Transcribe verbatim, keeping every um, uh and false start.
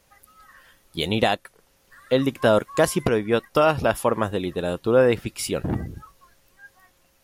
Y en Irak, el dictador casi prohibió todas las formas de literatura de ficción.